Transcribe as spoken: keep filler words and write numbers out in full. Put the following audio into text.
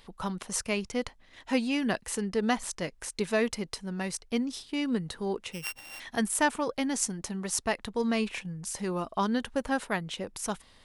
were confiscated, her eunuchs and domestics devoted to the most inhuman torture, and several innocent and respectable matrons who were honoured with her friendship suffered.